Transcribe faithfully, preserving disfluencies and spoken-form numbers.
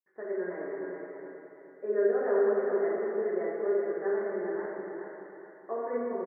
Stadionello. El olor a húmedo y a limpio de alcohol brotaba en el lagar. Hombres con